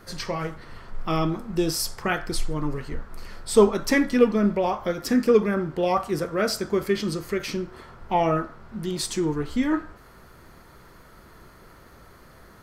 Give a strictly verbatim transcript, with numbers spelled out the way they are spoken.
to try um, this practice one over here. So a ten kilogram block, a ten kilogram block is at rest. The coefficients of friction are these two over here.